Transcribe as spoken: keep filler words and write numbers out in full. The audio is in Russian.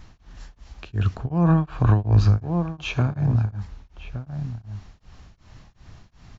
Киркоров роза чайная, чайная.